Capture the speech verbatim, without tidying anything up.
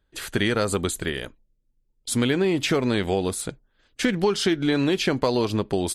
в три раза быстрее. Смоляные черные волосы, чуть большей длины, чем положено по уставу,